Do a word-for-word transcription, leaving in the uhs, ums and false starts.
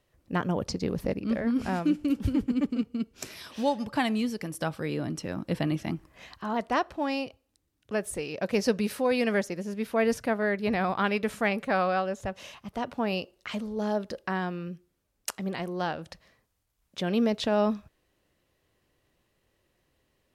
not know what to do with it either. Mm-hmm. Um, what kind of music and stuff were you into, if anything? Uh, at that point, let's see. Okay, so before university, this is before I discovered, you know, Ani DeFranco, all this stuff. At that point, I loved, um, I mean, I loved Joni Mitchell,